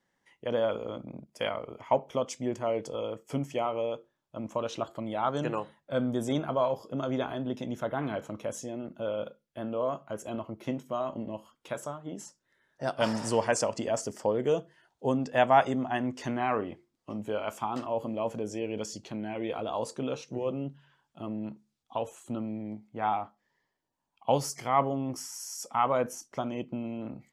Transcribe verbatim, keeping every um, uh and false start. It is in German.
Ja, der, der Hauptplot spielt halt äh, fünf Jahre ähm, vor der Schlacht von Yavin. Genau. Ähm, wir sehen aber auch immer wieder Einblicke in die Vergangenheit von Cassian äh, Andor, als er noch ein Kind war und noch Kessa hieß. Ja. Ähm, so heißt ja auch die erste Folge. Und er war eben ein Canary. Und wir erfahren auch im Laufe der Serie, dass die Canary alle ausgelöscht wurden. Ähm, auf einem, ja, Ausgrabungsarbeitsplaneten